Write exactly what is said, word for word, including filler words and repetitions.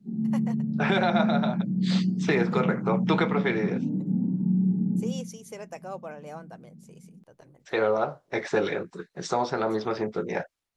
Sí, es correcto. ¿Tú qué preferirías? Sí, sí, ser atacado por el león también. Sí, sí, totalmente. Sí, ¿verdad? Excelente. Estamos en la misma sintonía.